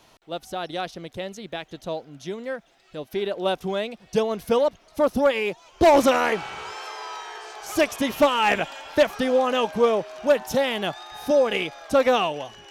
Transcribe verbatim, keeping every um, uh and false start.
Left side, Yasha McKenzie, back to Talton Junior He'll feed it left wing. Dylan Phillip for three. Bullseye! sixty-five fifty-one Oakville with ten forty to go.